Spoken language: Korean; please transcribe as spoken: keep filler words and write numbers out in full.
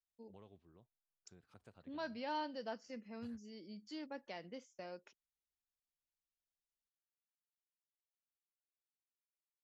어, 뭐라고 불러? 그 각자 다르게 정말 하는? 미안한데 나 지금 배운 지 일주일밖에 안 됐어요.